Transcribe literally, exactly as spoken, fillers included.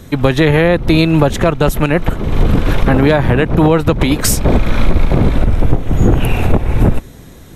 बजे है तीन बजकर दस minute and we are headed towards the peaks.